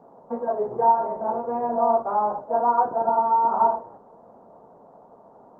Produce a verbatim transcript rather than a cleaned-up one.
विद्यानि सर्वे लोकाश्चराचराः